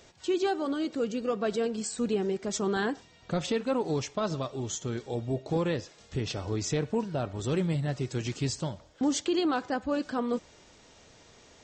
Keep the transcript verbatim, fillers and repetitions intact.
چه جوانای تاجیک را به جنگ سوریه میکشاند؟ کفشرگر و آشپز و اوستای آبو کورز پیشه‌های سرپرد در بازار مهنتی تاجیکستان. مشکل مکتب‌های کم